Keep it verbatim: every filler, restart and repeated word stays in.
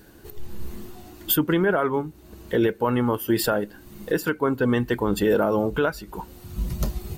Su primer álbum, el epónimo Suicide, es frecuentemente considerado un clásico.